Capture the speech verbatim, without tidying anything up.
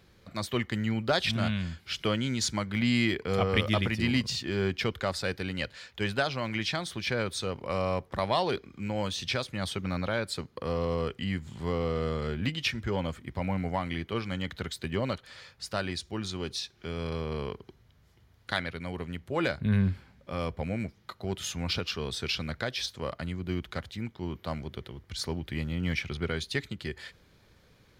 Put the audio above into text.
настолько неудачно, mm. что они не смогли э, определить, определить э, четко офсайд или нет. То есть даже у англичан случаются э, провалы, но сейчас мне особенно нравится э, и в э, Лиге чемпионов, и, по-моему, в Англии тоже на некоторых стадионах стали использовать э, камеры на уровне поля, mm. э, по-моему, какого-то сумасшедшего совершенно качества. Они выдают картинку, там вот это вот пресловутое, я не, не очень разбираюсь в технике,